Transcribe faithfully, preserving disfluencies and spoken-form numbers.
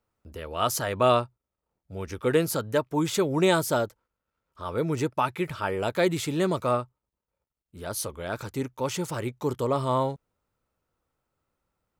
देवा सायबा, म्हजेकडेन सद्या पयशे उणे आसात, हांवें म्हजें पाकीट हाडलां काय दिशिल्लें म्हाका. ह्या सगळ्याखातीर कशें फारीक करतलों हांव?